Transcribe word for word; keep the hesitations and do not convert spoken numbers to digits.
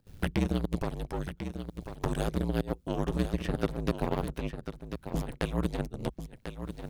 കിട്ടിയതാണെന്ന് പറഞ്ഞപ്പോൾ പുരാതനമായ ഓടുവയ ക്ഷേത്രത്തിന്റെ കവാടത്തിൽ ക്ഷേത്രത്തിന്റെ കവാടലോട് ഞാൻ നിന്നു ക്ഷേത്രലോട് ഞാൻ